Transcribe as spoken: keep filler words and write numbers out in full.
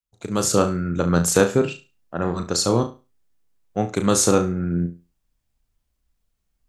ممكن مثلا لما نسافر انا وانت سوا، ممكن مثلا